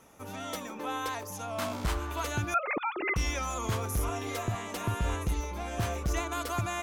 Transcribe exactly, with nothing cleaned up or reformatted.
Feeling vibes up for your music.